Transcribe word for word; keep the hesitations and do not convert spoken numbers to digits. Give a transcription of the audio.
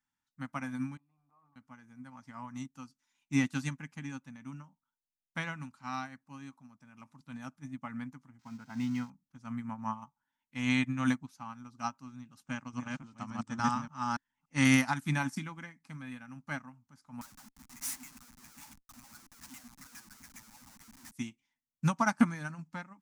Me parecen muy lindos, me parecen demasiado bonitos y de hecho siempre he querido tener uno, pero nunca he podido como tener la oportunidad, principalmente porque cuando era niño, pues a mi mamá eh, no le gustaban los gatos ni los perros, ni absolutamente nada. Ah, eh, al final sí logré que me dieran un perro, pues como sí, no para que me dieran un perro,